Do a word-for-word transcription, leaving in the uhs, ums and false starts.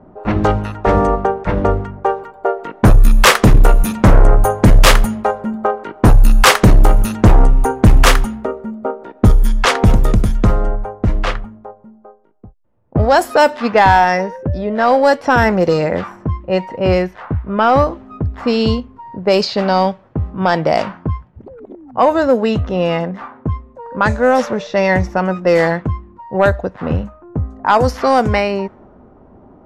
What's up, you guys? You know what time it is. It is Motivational Monday. Over the weekend, my girls were sharing some of their work with me. I was so amazed